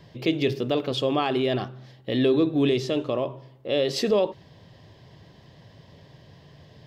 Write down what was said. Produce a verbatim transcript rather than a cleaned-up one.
ka jirta dalka Soomaaliyana looga guuleysan karo sidoo